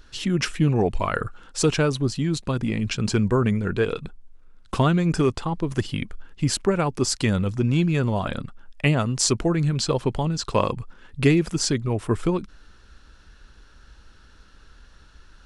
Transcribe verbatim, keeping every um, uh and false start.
huge funeral pyre, such as was used by the ancients in burning their dead. Climbing to the top of the heap, he spread out the skin of the Nemean lion, and, supporting himself upon his club, gave the signal for Philip